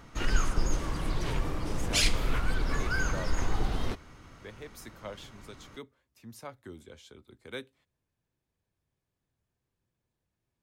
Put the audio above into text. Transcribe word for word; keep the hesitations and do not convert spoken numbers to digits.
Ve hepsi karşımıza çıkıp timsah gözyaşları dökerek